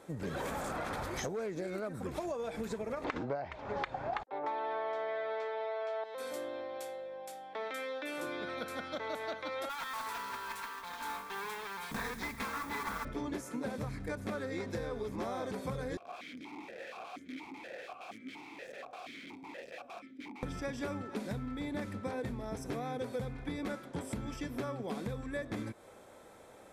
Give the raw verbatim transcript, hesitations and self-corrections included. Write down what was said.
حوايج الرب هو حوايج الرب باه تونسنا ضحكة فرهيدة وضمارة فرهيدة برشا جو لمينا كبار مع صغار بربي ما تقصوش الضو على ولادي